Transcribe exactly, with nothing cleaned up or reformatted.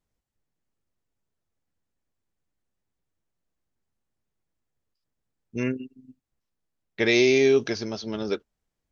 Mm, creo que sé más o menos de